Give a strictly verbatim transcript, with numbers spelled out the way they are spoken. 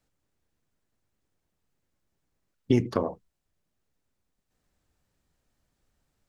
اكيد طبعا.